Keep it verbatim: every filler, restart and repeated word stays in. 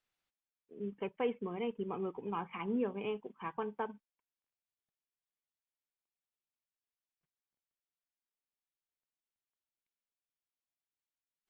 cái face mới này thì mọi người cũng nói khá nhiều nên em cũng khá quan tâm.